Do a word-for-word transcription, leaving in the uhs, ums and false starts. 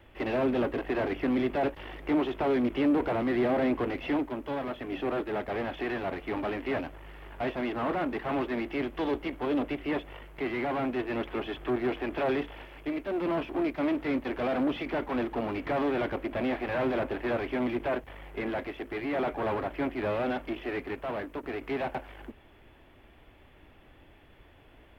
general de la tercera región militar, que hemos estado emitiendo cada media hora en conexión con todas las emisoras de la cadena SER en la región valenciana. A esa misma hora dejamos de emitir todo tipo de noticias que llegaban desde nuestros estudios centrales, limitándonos únicamente a intercalar música con el comunicado de la Capitanía General de la Tercera Región Militar, en la que se pedía la colaboración ciudadana y se decretaba el toque de queda